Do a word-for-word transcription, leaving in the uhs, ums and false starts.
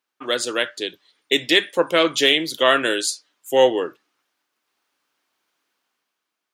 resurrected, it did propel James Garner's forward.